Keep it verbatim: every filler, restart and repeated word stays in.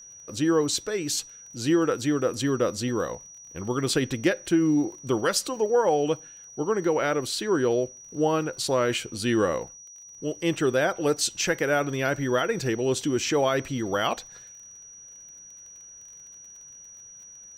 zero space zero dot zero dot zero dot zero. And we're going to say to get to the rest of the world, we're going to go out of serial one slash zero. We'll enter that. Let's check it out in the I P routing table. Let's do a show I P route.